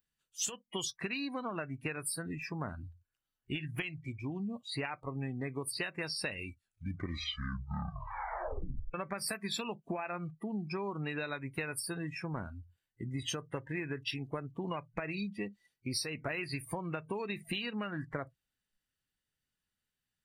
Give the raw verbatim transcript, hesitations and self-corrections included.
sottoscrivono la dichiarazione di Schuman. Il venti giugno si aprono i negoziati a sei. Li presiedono. Sono passati solo quarantuno giorni dalla dichiarazione di Schuman. Il diciotto aprile del cinquantuno a Parigi i sei paesi fondatori firmano il trattato.